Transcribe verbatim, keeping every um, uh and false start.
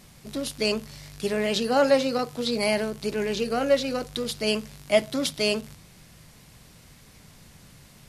Tusting, tiro le gigot, le gigot cusinero, tiro le gigot, le gigot tusting, e tusting.